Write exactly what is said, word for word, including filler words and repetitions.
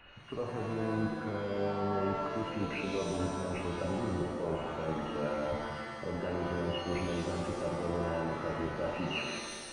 Trochę z krótkim przygodem zwiążę tablicy w Polsce, gdzie organizując różne eventy targowe miałem okazję trafić